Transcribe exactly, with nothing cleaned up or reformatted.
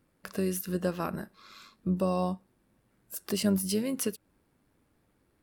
jak to jest wydawane. Bo w tysiąc dziewięćset